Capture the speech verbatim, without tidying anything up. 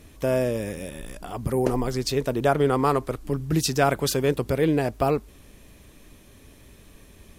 te, a Bruno, a Maxi Cinta, di darmi una mano per pubblicizzare questo evento per il Nepal.